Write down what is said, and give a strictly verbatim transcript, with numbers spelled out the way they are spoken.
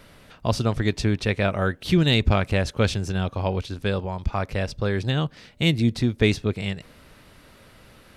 Also, don't forget to check out our Q and A podcast, Questions and Alcohol, which is available on podcast players now, and YouTube, Facebook, and